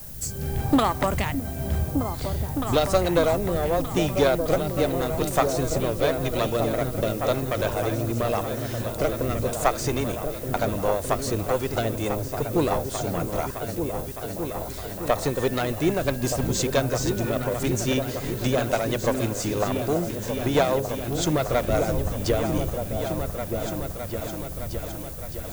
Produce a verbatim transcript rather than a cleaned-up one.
melaporkan. Belasan kendaraan mengawal tiga truk yang mengangkut vaksin Sinovac di Pelabuhan Merak, Banten pada hari Minggu malam. Truk pengangkut vaksin ini akan membawa vaksin COVID sembilan belas ke Pulau Sumatera. Vaksin COVID sembilan belas akan didistribusikan ke sejumlah provinsi, di antaranya Provinsi Lampung, Riau, Sumatera Barat, Jambi.